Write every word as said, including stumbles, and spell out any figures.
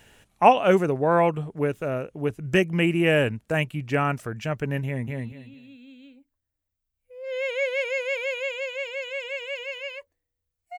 all over the world with uh, with big media. And thank you, John, for jumping in here and hearing. hearing.